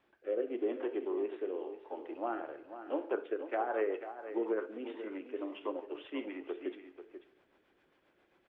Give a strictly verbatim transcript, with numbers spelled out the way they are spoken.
era evidente che dovessero continuare, non per cercare governissimi che non sono possibili, perché